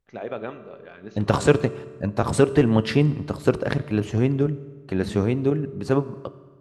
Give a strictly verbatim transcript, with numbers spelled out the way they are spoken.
لعيبه جامده يعني لسه انت معاهم. خسرت انت خسرت الماتشين، انت خسرت اخر كلاسيوهين دول، كلاسيوهين دول بسبب